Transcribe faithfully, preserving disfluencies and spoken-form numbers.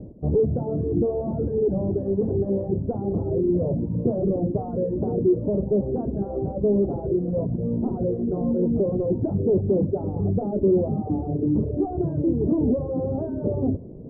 Usare toalero de mesa mayo, perro pareta di porto scannata d'orario, alle nove sono già sotto casa tua.